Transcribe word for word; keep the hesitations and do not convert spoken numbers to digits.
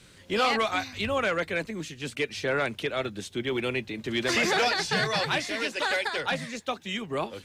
You know, yep. I, you know what I reckon? I think we should just get Shara and Kit out of the studio. We don't need to interview them. She's not Shara. I should just the character. I should just talk to you, bro. Okay.